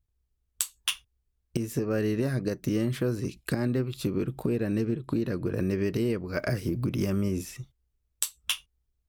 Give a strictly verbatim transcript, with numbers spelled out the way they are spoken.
Eiziba riri ahagati y'enshozi kandi ebicu birikwera n'ebirikwiragura nibireebwa ahaiguru y'amaizi.